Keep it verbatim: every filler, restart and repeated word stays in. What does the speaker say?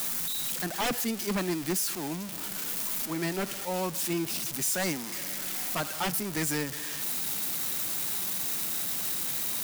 And I think even in this room, we may not all think the same, but I think there's a